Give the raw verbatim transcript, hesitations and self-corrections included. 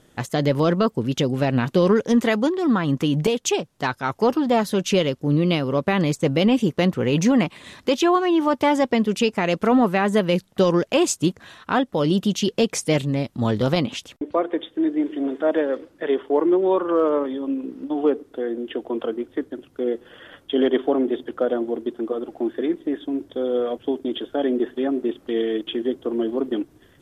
A stat de vorbă cu viceguvernatorul, întrebându-l mai întâi de ce, dacă acordul de asociere cu Uniunea Europeană este benefic pentru regiune, de ce oamenii votează pentru cei care promovează vectorul estic al politicii externe moldovenești. În partea ce ține de implementarea reformelor, eu nu văd nicio contradicție, pentru că cele reforme despre care am vorbit în cadrul conferinței sunt absolut necesare, indiferent despre ce vector noi vorbim.